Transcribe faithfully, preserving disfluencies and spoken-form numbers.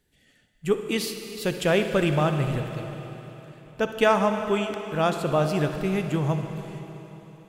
جو اس سچائی پر ایمان نہیں رکھتے، تب کیا ہم کوئی راست بازی رکھتے ہیں جو ہم